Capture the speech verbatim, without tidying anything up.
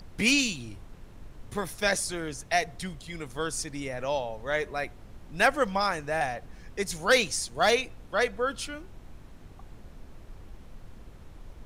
be professors at Duke University at all, right? Like, never mind that. It's race, right? Right, Bertram?